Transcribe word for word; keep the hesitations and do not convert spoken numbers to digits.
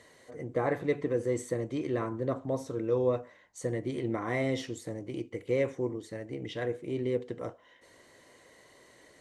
انت عارف اللي بتبقى زي الصناديق اللي عندنا في مصر، اللي هو صناديق المعاش وصناديق التكافل وصناديق مش عارف ايه، اللي هي بتبقى